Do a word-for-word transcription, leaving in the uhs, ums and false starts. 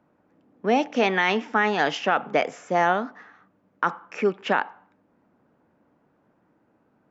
where can I find a shop that sell Accucheck